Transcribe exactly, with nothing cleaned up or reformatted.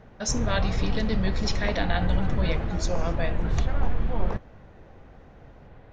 Lassen war die fehlende Möglichkeit, an anderen Projekten zu arbeiten.